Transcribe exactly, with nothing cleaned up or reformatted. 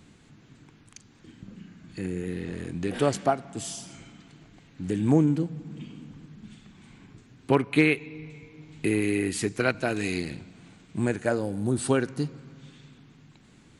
eh, de todas partes del mundo, porque eh, se trata de un mercado muy fuerte,